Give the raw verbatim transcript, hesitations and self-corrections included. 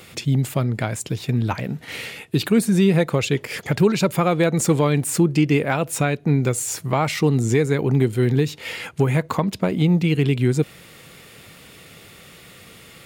Team von geistlichen Laien. Ich grüße Sie, Herr Koschik. Katholischer Pfarrer werden zu wollen zu D D R-Zeiten, das war schon sehr, sehr ungewöhnlich. Woher kommt bei Ihnen die religiöse